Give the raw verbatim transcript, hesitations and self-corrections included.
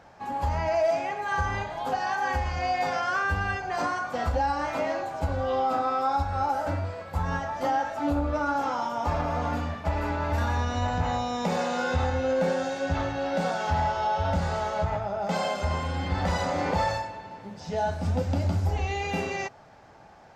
Just when you see